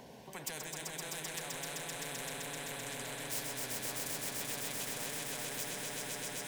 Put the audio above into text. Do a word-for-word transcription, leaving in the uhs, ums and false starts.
पंचायतें